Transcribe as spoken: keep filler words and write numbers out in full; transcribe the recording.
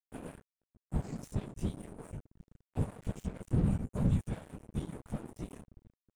minst i tio år. Och första reformen var ungefär biokvalitet.